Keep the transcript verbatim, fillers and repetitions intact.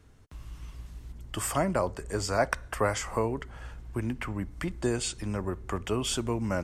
To find out the exact threshold, we need to repeat this in a reproducible manner.